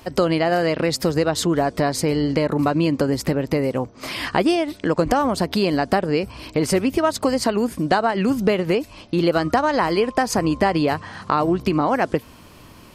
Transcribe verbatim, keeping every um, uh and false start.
tonelada de restos de basura tras el derrumbamiento de este vertedero. Ayer, lo contábamos aquí en la tarde, el Servicio Vasco de Salud daba luz verde y levantaba la alerta sanitaria a última hora.